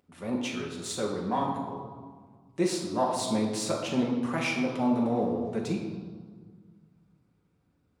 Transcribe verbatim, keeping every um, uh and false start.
Adventurers are so remarkable. This loss made such an impression upon them all that he